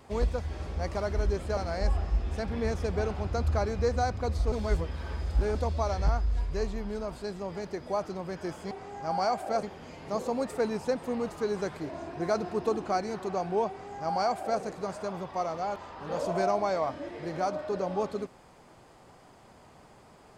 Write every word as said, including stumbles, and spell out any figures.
Muitas, né, quero agradecer a Anaense, sempre me receberam com tanto carinho, desde a época do Sonho Noivo. Eu estou no Paraná, desde mil novecentos e noventa e quatro, noventa e cinco, é a maior festa. Então sou muito feliz, sempre fui muito feliz aqui. Obrigado por todo o carinho, todo o amor. É a maior festa que nós temos no Paraná, o nosso verão maior. Obrigado por todo o amor, todo